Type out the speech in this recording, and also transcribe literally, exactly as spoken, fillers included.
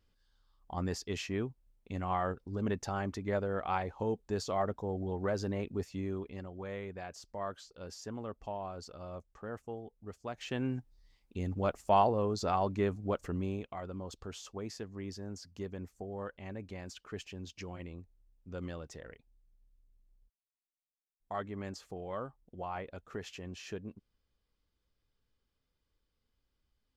on this issue. In our limited time together, I hope this article will resonate with you in a way that sparks a similar pause of prayerful reflection. In what follows, I'll give what for me are the most persuasive reasons given for and against Christians joining the military. Arguments for why a Christian shouldn't